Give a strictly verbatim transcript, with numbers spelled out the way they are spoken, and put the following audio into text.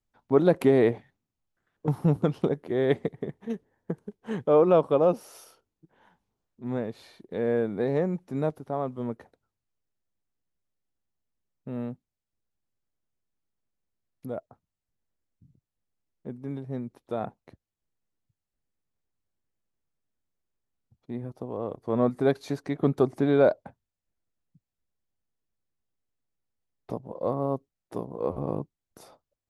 بقول لك ايه. بقول لك ايه. اقولها وخلاص. ماشي، آه، الهنت انها بتتعمل بمكنه. مم. لا. اديني الهنت بتاعك. فيها طبقات وانا قلت لك تشيز كيك وانت قلت لي لا. طبقات. طبقات.